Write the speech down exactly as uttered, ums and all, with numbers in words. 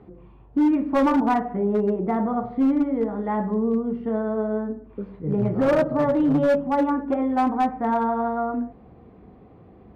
Il faut m'embrasser d'abord sur la bouche. Les autres riaient croyant qu'elle l'embrassa.